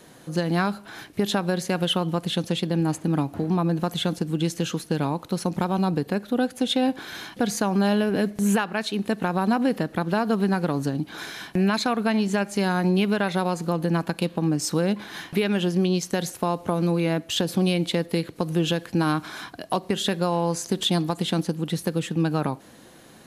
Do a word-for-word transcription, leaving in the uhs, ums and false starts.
Pierwsza wersja weszła w dwa tysiące siedemnastym roku. Mamy dwa tysiące dwudziesty szósty rok. To są prawa nabyte, które chce się personel zabrać im te prawa nabyte, prawda, do wynagrodzeń. Nasza organizacja nie wyrażała zgody na takie pomysły. Wiemy, że ministerstwo planuje przesunięcie tych podwyżek na od pierwszego stycznia dwa tysiące dwudziestego siódmego roku.